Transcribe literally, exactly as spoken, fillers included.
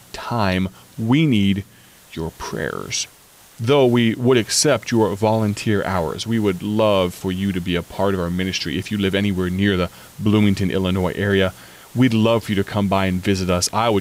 time. We need your prayers. Though we would accept your volunteer hours, we would love for you to be a part of our ministry. If you live anywhere near the Bloomington, Illinois area, we'd love for you to come by and visit us. I would